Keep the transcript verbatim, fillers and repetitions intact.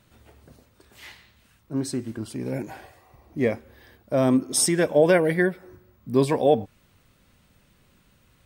Let me see if you can see that. Yeah. Um, see that all that right here? Those are all